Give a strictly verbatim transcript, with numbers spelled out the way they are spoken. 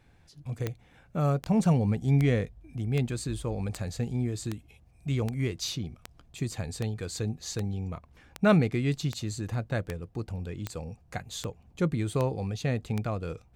OK， 呃，通常我们音乐里面就是说，我们产生音乐是利用乐器嘛，去产生一个声声音嘛。那每个乐器其实它代表了不同的一种感受。就比如说我们现在听到的